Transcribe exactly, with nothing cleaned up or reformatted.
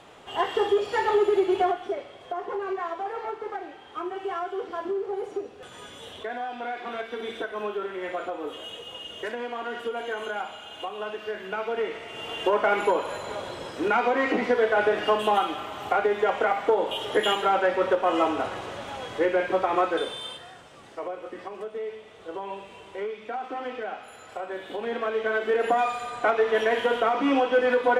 একশো বিশ টাকা মজুরি দিতে হচ্ছে, তখন আমরা আবারও বলতে পারি আমরা কি আদৌ স্বাধীন হয়েছি? কেন আমরা এখন একশো বিশ টাকা মজুরি নিয়ে কথা বলবো? কেন এই মানুষগুলোকে আমরা বাংলাদেশের নাগরিক ভোট আনকোট নাগরিক হিসেবে তাদের সম্মান, তাদের যা প্রাপ্য সেটা আমরা আদায় করতে পারলাম না? এই ব্যর্থতা আমাদেরও। সবার প্রতি সংহতি এবং এই চা শ্রমিকরা তাদের ভূমির মালিকানা ফিরে পাক, তাদের যে ন্যায্য দাবি মজুরির উপরে